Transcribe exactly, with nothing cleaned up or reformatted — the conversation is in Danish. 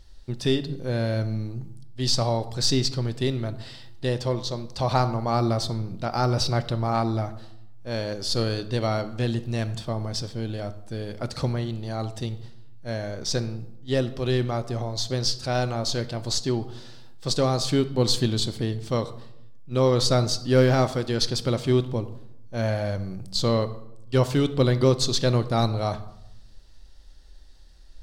tid. Um, vissa har precis kommit in, men det är ett håll som tar hand om alla, som, där alla snackar med alla. Uh, så det var väldigt nämnt för mig selvfølgelig att, uh, att komma in i allting. Uh, sen hjälper det med att jag har en svensk tränare så jag kan förstå, förstå hans fotbollsfilosofi. För någonstans, jag är ju här för att jag ska spela fotboll. Uh, så går fotbollen gott så ska nog det andra